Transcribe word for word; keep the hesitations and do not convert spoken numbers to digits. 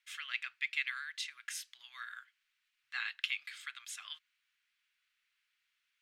for like a beginner to explore that kink for themselves.